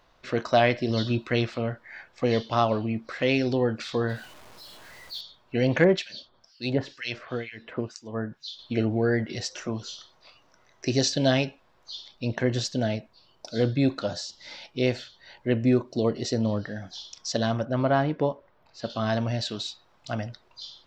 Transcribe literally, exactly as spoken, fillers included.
for clarity, Lord. We pray for, for your power. We pray, Lord, for your encouragement. We just pray for your truth, Lord. Your word is truth. Teach us tonight. Encourage us tonight. Rebuke us if rebuke, Lord, is in order. Salamat na marami po sa pangalan mo, Jesus. Amen.